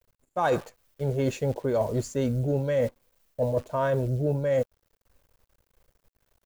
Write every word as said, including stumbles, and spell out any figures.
Sight in Haitian Creole. You say gourmet. One more time, gourmet.